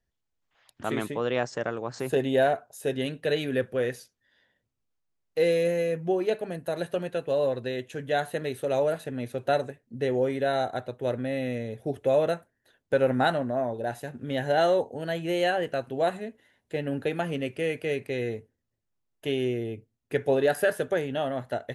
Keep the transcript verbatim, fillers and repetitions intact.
Sí, También sí. podría ser algo así. Sería, sería increíble, pues. Eh, voy a comentarle esto a mi tatuador. De hecho, ya se me hizo la hora, se me hizo tarde. Debo ir a, a tatuarme justo ahora. Pero hermano, no, gracias. Me has dado una idea de tatuaje que nunca imaginé que, que, que, que, que podría hacerse, pues. Y no, no, está,